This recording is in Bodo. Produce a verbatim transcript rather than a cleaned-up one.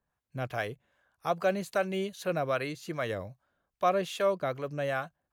नाथाय आफगानिस्ताननि सोनाबारि सिमायाव पारस्य गाग्लोबनाया